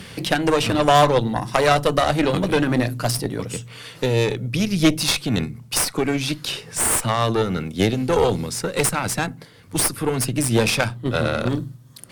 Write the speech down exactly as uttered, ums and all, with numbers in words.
Kendi başına var olma, hayata dahil olma okay. dönemini kastediyoruz. Okay. Ee, bir yetişkinin psikolojik sağlığının yerinde olması esasen bu sıfır on sekiz yaşa hı hı. E,